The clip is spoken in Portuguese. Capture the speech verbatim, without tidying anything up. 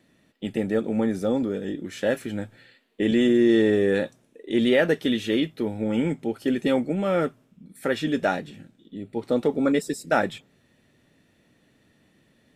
entendendo, humanizando eh, os chefes, né? Ele, ele é daquele jeito ruim porque ele tem alguma fragilidade e, portanto, alguma necessidade.